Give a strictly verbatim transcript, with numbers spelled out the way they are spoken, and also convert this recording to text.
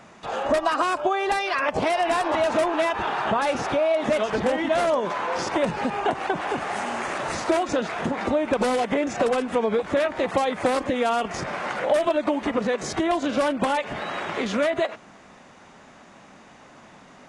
From the halfway line, and it's headed in. There's no net by Scales. It's two nil. Stokes has played the ball against the wind from about thirty-five forty yards over the goalkeeper's head. Scales has run back. He's read it.